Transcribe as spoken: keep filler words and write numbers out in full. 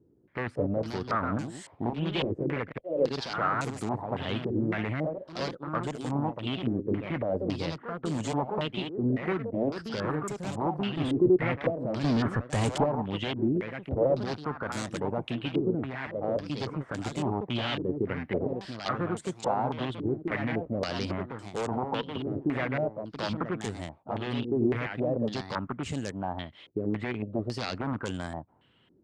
तो सहमत होता हूँ, लेकिन मुझे ऐसा भी लगता है अगर चार दोस्त पढ़ाई करने वाले हैं और अगर उनमें एक नौकरीबाज भी है, तो मुझे लगता है कि उनको देखकर वो भी उनको प्रोत्साहन मिल सकता है कि यार मुझे भी थोड़ा बहुत तो करना पड़ेगा, क्योंकि देखो ना आपकी जैसी संगति होती है आप वैसे बनते हो। अगर उसके चार दोस्त बहुत पढ़ने लिखने वाले हैं और वो काफ़ी ज़्यादा कॉम्पिटिटिव हैं, अगर उनको ये है कि यार मुझे कॉम्पिटिशन लड़ना है या मुझे एक दूसरे से आगे निकलना है,